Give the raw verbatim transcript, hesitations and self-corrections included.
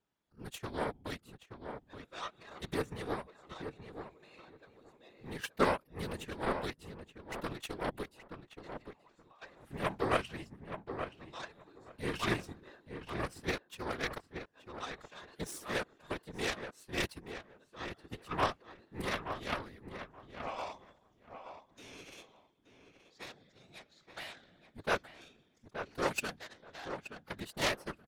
начало быть, и без него ничто не начало быть, что начало быть. В нем была жизнь, и жизнь, и свет человека, и свет во тьме, свете, и тьма не объяла его. Итак, тоже объясняется